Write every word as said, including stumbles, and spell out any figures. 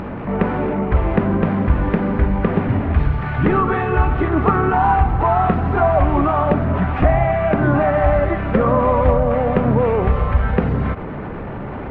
You've been looking for love for so long, you can't let it go.